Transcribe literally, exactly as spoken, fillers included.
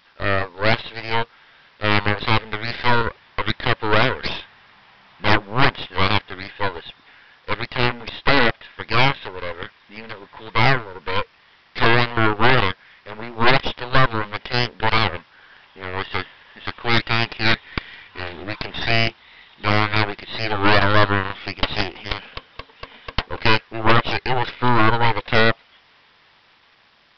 uh, last video, and I was having to refill every couple hours. Not once did I have to refill this. Every time we stopped for gas or whatever, the unit would cool down a little bit, fill in more water, and we watched the level in the tank go down. You know, it's a, it's a clear tank here, and we can see, knowing how we can see the water level, if we can see it here. Okay, we watched it, it was full all the way to the top.